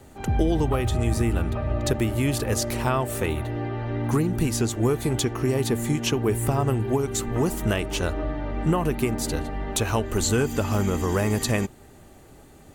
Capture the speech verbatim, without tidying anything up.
all the way to New Zealand to be used as cow feed. Greenpeace is working to create a future where farming works with nature, not against it, to help preserve the home of orangutan